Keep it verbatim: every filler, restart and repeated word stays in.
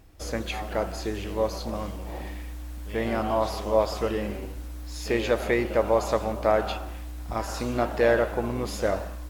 santificado seja o vosso nome. Venha a nós o vosso reino. Seja feita a vossa vontade, assim na terra como no céu.